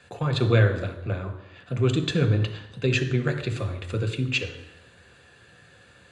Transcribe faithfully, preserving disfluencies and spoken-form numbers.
quite aware of that now, and was determined that they should be rectified for the future.